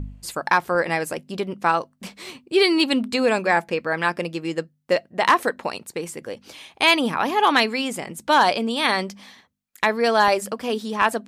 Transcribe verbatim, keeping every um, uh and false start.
for effort. And I was like, you didn't file, you didn't even do it on graph paper. I'm not going to give you the, the, the effort points, basically. Anyhow, I had all my reasons. But in the end, I realized, okay, he has a